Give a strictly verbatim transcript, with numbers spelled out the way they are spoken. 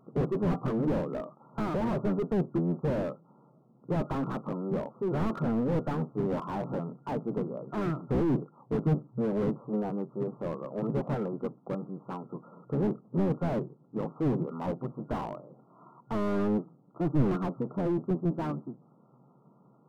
我是他朋友了，嗯、我好像是被逼着要当他朋友，然后可能因为当时我还很爱这个人，嗯，所以我就勉为其难的接受了，我们就换了一个关系相处。可是内在有复原吗？我不知道哎、欸。嗯，就是我还是可以就是这样子